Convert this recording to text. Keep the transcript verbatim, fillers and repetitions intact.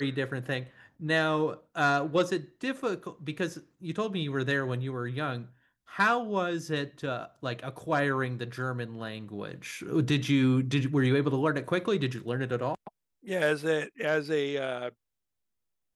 different thing. Now, uh, was it difficult, because you told me you were there when you were young. How was it uh, like acquiring the German language? Did you did were you able to learn it quickly? Did you learn it at all? Yeah, as a as a uh,